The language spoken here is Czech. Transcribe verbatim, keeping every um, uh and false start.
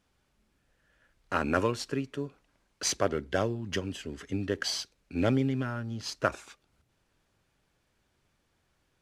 A na Wall Streetu spadl Dow Jonesův index na minimální stav.